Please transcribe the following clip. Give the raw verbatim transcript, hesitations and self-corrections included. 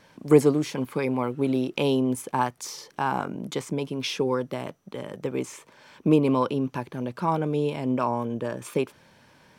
resolution framework really aims at um, just making sure that uh, there is minimal impact on the economy and on the state.